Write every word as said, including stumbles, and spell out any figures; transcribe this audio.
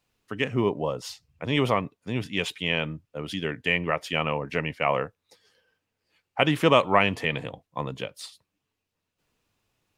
forget who it was. I think it was on, I think it was E S P N. It was either Dan Graziano or Jeremy Fowler. How do you feel about Ryan Tannehill on the Jets?